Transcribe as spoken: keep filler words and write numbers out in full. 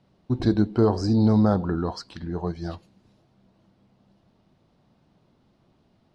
Tout est de peurs innommables lorsqu'il lui revient.